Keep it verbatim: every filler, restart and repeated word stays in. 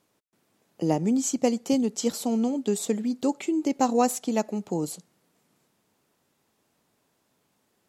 La municipalité ne tire son nom de celui d'aucune des paroisses qui la composent.